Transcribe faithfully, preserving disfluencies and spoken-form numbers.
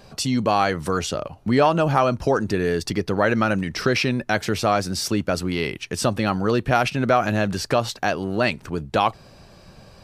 to you by Verso. We all know how important it is to get the right amount of nutrition, exercise, and sleep as we age. It's something I'm really passionate about and have discussed at length with Doctor